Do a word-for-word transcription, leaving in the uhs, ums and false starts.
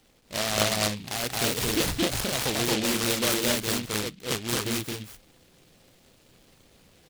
Um, actually, a couple weeks ago, for weird reasons.